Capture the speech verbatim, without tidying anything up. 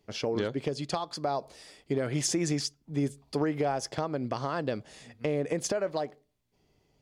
shoulders yeah. because he talks about, you know, he sees these these three guys coming behind him, mm-hmm. and instead of like